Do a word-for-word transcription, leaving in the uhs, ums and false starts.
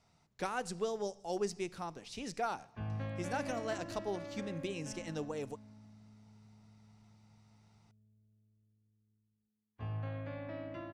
God's will will always be accomplished. He's God. He's not going to let a couple of human beings get in the way of what